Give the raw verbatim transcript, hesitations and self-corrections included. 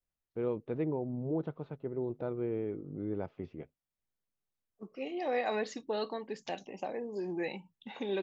pero te tengo muchas cosas que preguntar de, de la física. Ok, a ver, a ver si puedo contestarte, ¿sabes? Desde lo